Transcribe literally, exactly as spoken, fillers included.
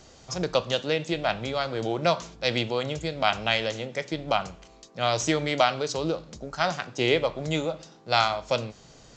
sẽ được cập nhật lên phiên bản em i u i mười bốn đâu. Tại vì với những phiên bản này là những cái phiên bản uh, Xiaomi bán với số lượng cũng khá là hạn chế, và cũng như là phần